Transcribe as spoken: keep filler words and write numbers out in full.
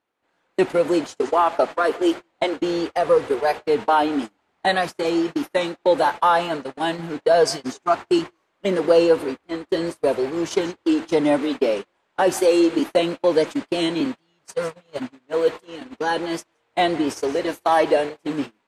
the privilege to walk uprightly and be ever directed by me. And I say, be thankful that I am the one who does instruct thee in the way of repentance, revolution, each and every day. I say, be thankful that you can indeed serve me in humility and gladness and be solidified unto me.